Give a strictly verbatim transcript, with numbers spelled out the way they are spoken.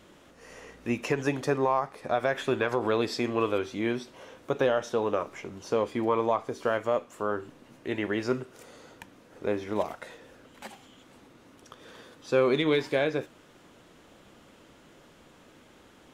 The Kensington lock, I've actually never really seen one of those used, but they are still an option. So if you want to lock this drive up for any reason, there's your lock. So anyways, guys, I